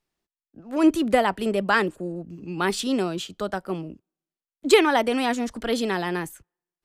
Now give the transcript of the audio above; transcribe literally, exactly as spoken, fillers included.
Un tip de la plin de bani, cu mașină și tot acum. Genul ăla de nu-i ajungi cu prăjina la nas.